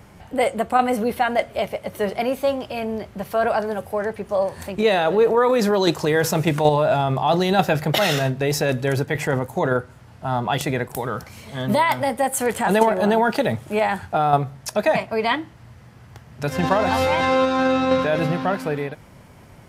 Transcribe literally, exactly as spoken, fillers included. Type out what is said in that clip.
The, the problem is we found that if, if there's anything in the photo other than a quarter, people think... Yeah, we, we're always really clear. Some people, um, oddly enough, have complained that they said there's a picture of a quarter. Um, I should get a quarter. And, that, uh, that That's sort of tough. And they, weren't, and they weren't kidding. Yeah. Um, okay. okay. Are we done? That's new products. Okay. That is new products, Lady Ada.